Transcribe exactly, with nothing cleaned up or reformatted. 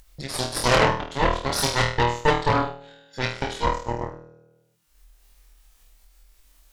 Die soziale Bedürfnisse der Bettläger wirklich erfüllen.